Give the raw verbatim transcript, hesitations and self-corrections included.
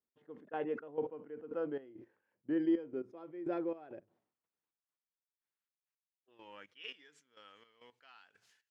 acho que eu ficaria com a roupa preta também. Beleza, sua vez agora. Pô, que isso, meu cara.